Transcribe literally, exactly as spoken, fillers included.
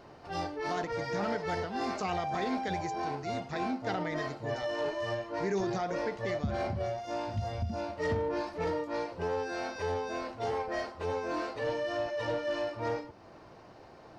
వారికి ధనం ఇవ్వటం చాలా భయం కలిగిస్తుంది, భయంకరమైనది కూడా. విరోధాలు పెట్టేవారు.